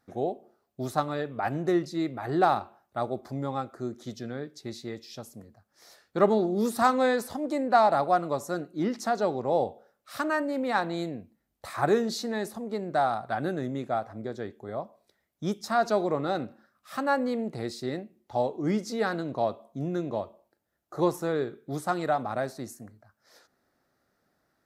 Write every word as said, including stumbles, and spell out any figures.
그리고 우상을 만들지 말라라고 분명한 그 기준을 제시해 주셨습니다. 여러분, 우상을 섬긴다라고 하는 것은 일차적으로 하나님이 아닌 다른 신을 섬긴다라는 의미가 담겨져 있고요. 이차적으로는 하나님 대신 더 의지하는 것, 있는 것, 그것을 우상이라 말할 수 있습니다.